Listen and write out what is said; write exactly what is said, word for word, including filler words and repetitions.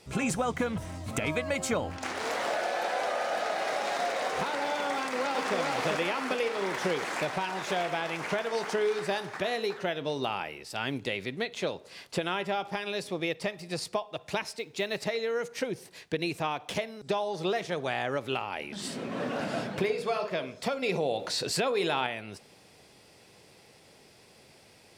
Please welcome David Mitchell. Welcome to The Unbelievable Truth, the panel show about incredible truths and barely credible lies. I'm David Mitchell. Tonight our panellists will be attempting to spot the plastic genitalia of truth beneath our Ken doll's leisure wear of lies. Please welcome Tony Hawks, Zoe Lyons.